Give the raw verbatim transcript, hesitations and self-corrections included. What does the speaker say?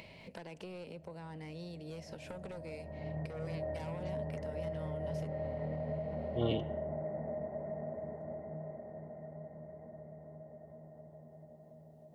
para qué época van a ir y eso. Yo creo que, que voy a ir ahora, que todavía no, no sé. Mm.